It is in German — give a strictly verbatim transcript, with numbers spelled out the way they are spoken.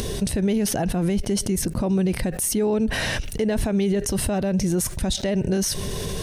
Und für mich ist einfach wichtig, diese Kommunikation in der Familie zu fördern, dieses Verständnis